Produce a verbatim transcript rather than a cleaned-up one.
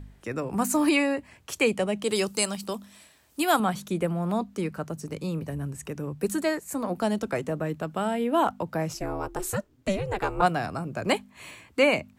けど、まあそういう来ていただける予定の人にはまあ引き出物っていう形でいいみたいなんですけど、別でそのお金とかいただいた場合はお返しを渡すっていうのがマナーなんだね。で